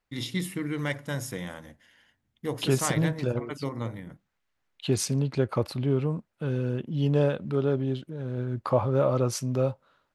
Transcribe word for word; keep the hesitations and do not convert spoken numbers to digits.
İlişkiyi sürdürmektense yani. Yoksa sahiden Kesinlikle insanlar evet. zorlanıyor. Kesinlikle katılıyorum. Ee, yine böyle bir e, kahve arasında